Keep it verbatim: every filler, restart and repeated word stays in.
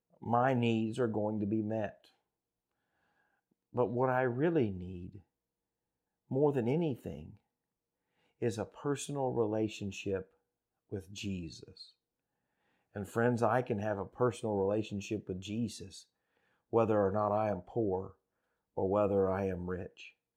my needs are going to be met. But what I really need, more than anything, is a personal relationship with Jesus. And friends, I can have a personal relationship with Jesus whether or not I am poor or whether I am rich.